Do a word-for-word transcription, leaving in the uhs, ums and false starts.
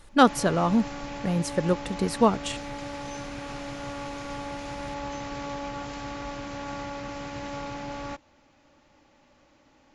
Not so long. Rainsford looked at his watch.